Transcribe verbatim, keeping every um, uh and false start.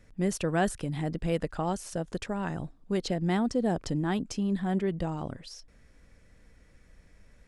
Mister Ruskin had to pay the costs of the trial, which had mounted up to nineteen hundred dollars.